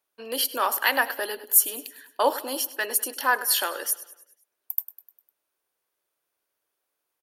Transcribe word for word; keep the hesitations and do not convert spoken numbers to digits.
Nicht nur aus einer Quelle beziehen, auch nicht, wenn es die Tagesschau ist.